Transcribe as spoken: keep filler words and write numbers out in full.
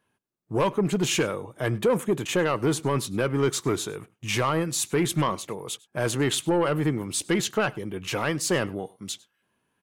Welcome to the show, and don't forget to check out this month's Nebula exclusive, Giant Space Monsters, as we explore everything from Space Kraken to giant sandworms.